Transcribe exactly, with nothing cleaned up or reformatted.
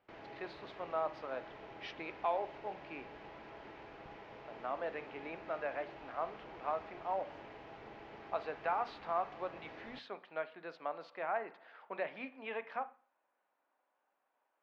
Christus von Nazareth, steh auf und geh. Dann nahm er den Gelähmten an der rechten Hand und half ihm auf. Als er das tat, wurden die Füße und Knöchel des Mannes geheilt und erhielten ihre Kraft.